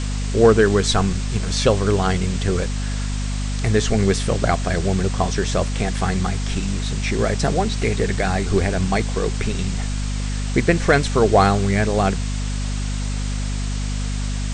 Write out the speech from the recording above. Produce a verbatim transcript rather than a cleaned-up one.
or there was some, you know, silver lining to it. And this one was filled out by a woman who calls herself Can't Find My Keys. And she writes, I once dated a guy who had a micro-peen. We'd been friends for a while, and we had a lot of